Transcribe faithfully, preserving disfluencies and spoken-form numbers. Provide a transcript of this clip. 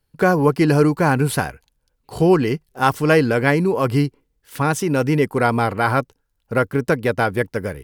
का वकिलहरूका अनुसार खोले आफूलाई लगाइनुअघि फाँसी नदिने कुरामा राहत र कृतज्ञता व्यक्त गरे।